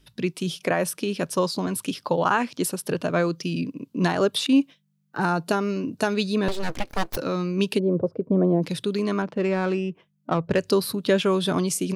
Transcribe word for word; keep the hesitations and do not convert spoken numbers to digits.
pri tých krajských a celoslovenských kolách, kde sa stretávajú tí najlepší. A tam, tam vidíme, že napríklad my, keď im poskytneme nejaké študijné materiály pred tou súťažou, že oni si ich